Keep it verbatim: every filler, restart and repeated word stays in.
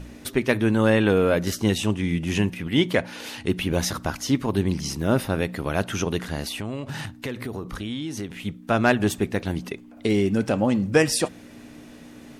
Spectacle de Noël à destination du, du jeune public. Et puis bah c'est reparti pour deux mille dix-neuf avec voilà toujours des créations, quelques reprises et puis pas mal de spectacles invités. Et notamment une belle surprise